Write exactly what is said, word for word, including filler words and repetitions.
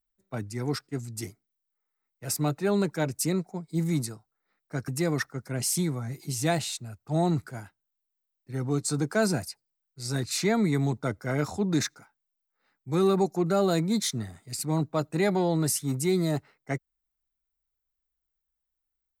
по девушке в день. Я смотрел на картинку и видел, как девушка красивая, изящна, тонкая. Требуется доказать, зачем ему такая худышка. Было бы куда логичнее, если бы он потребовал на съедение как